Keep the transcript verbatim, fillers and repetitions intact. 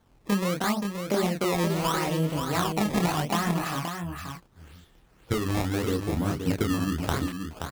คุณลุงต้องเตือนเตือนไว้หรือว่าเป็นอะไรบ้างนะคะบ้างนะคะคือมองโมเดลผมว่าเป็นตาม